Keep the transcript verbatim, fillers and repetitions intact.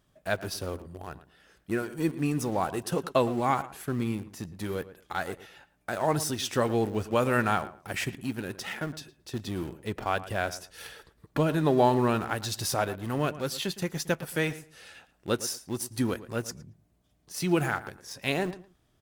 episode one. You know, it means a lot. It took a lot for me to do it. I I honestly struggled with whether or not I should even attempt to do a podcast. But in the long run, I just decided, you know what? Let's just take a step of faith. Let's let's do it. Let's see what happens. And